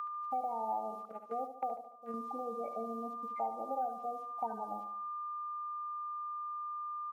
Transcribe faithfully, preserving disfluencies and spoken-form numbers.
Para el propio autor se incluye el musical de Broadway "Camelot".